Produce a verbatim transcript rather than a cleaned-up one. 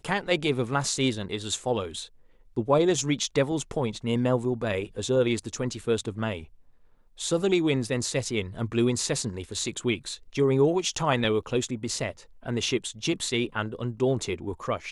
Account they give of last season is as follows. The whalers reached Devil's Point near Melville Bay as early as the twenty-first of May. Southerly winds then set in and blew incessantly for six weeks, during all which time they were closely beset, and the ships Gypsy and Undaunted were crushed.